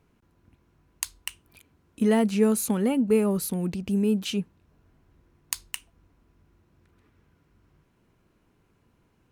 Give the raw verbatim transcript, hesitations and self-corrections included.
Ìlàjì ọsàn lẹ́gbẹ̀ẹ́ ọsàn odidi méjì.